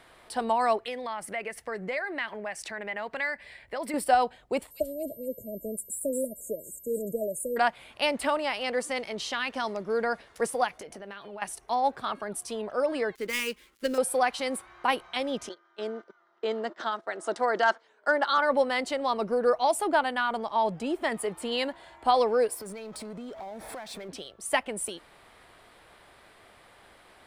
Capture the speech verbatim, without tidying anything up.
tomorrow in Las Vegas for their Mountain West Tournament opener. They'll do so with five all-conference selections. Jaden De La Cerda, Antonia Anderson, and Shaikel Magruder were selected to the Mountain West all-conference team earlier today, the most selections by any team in, in the conference. Latora Duff earned honorable mention, while Magruder also got a nod on the all-defensive team. Paula Roos was named to the all-freshman team. Second seat